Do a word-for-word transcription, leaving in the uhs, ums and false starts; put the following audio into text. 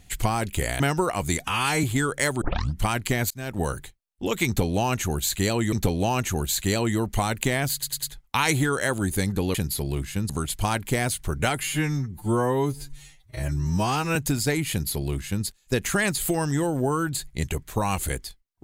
Podcast, member of the I Hear Everything Podcast Network. Looking to launch or scale your to launch or scale your podcasts? I Hear Everything Delivers Solutions versus podcast production, growth, and monetization solutions that transform your words into profit.